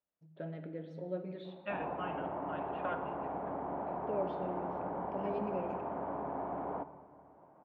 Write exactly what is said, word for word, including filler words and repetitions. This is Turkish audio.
Dönebiliriz. Olabilir. Evet, aynen, aynen. Şart değil çünkü. Doğru söylüyorsun. Daha yeni görüştük.